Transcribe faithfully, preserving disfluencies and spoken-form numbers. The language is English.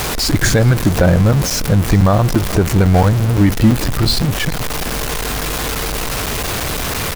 examined the diamonds and demanded that Lemoyne repeat the procedure.